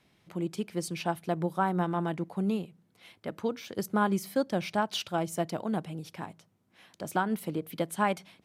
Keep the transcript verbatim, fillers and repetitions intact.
Politikwissenschaftler Bouraima Mamadou Koné. Der Putsch ist Malis vierter Staatsstreich seit der Unabhängigkeit. Das Land verliert wieder Zeit,